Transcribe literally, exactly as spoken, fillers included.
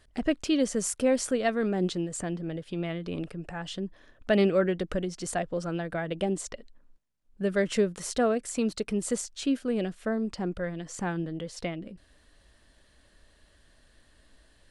Epictetus has scarcely ever mentioned the sentiment of humanity and compassion, but in order to put his disciples on their guard against it. The virtue of the Stoics seems to consist chiefly in a firm temper and a sound understanding.